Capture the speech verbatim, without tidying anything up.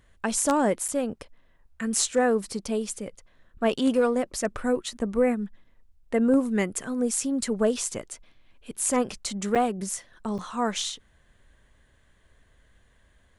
I saw it sink, and strove to taste it. My eager lips approached the brim. The movement only seemed to waste it. It sank to dregs, all harsh